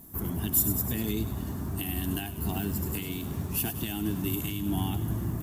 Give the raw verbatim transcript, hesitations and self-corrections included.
from Hudson's Bay, and that caused a shutdown of the A M O C